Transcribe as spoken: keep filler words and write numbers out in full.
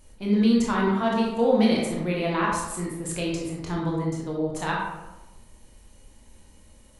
In the meantime, hardly four minutes had really elapsed since the skaters had tumbled into the water.